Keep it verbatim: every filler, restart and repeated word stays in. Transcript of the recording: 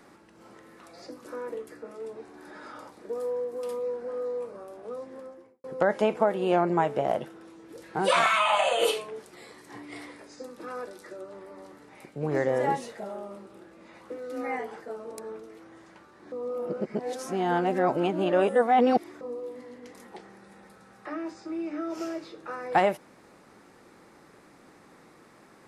Birthday party on my bed. Okay. Yay! Weirdos. Sen if you're inget att göra nu. I have